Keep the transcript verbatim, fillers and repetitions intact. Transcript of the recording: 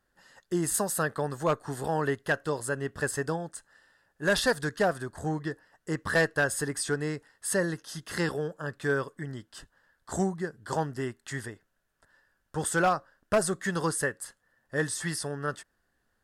et cent cinquante voix couvrant les quatorze années précédentes, la chef de cave de Krug est prête à sélectionner celles qui créeront un cœur unique. Krug Grande Cuvée. Pour cela, pas aucune recette. Elle suit son intuition.